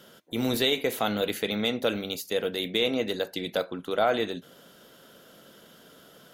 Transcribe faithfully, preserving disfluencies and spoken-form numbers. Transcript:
I musei che fanno riferimento al Ministero dei Beni e delle Attività Culturali e del